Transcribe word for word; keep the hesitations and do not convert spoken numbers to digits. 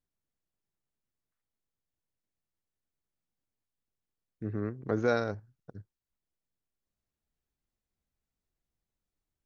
Uhum. Mas é.